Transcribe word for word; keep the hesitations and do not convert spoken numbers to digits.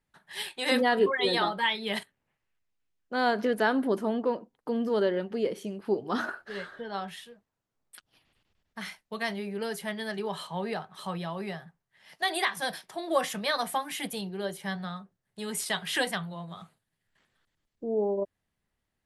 因为性价比普通人也熬特别高。大夜。那就咱普通工工作的人不也辛苦吗？对，这倒是。哎，我感觉娱乐圈真的离我好远，好遥远。那你打算通过什么样的方式进娱乐圈呢？你有想设想过吗？我